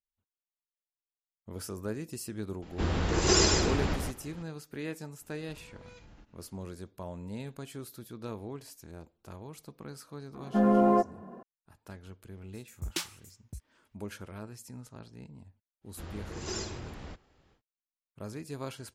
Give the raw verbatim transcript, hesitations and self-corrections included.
Вы создадите себе другое, более позитивное восприятие настоящего. Вы сможете полнее почувствовать удовольствие от того, что происходит в вашей жизни, а также привлечь в вашу жизнь больше радости и наслаждения, успеха. Развитие вашей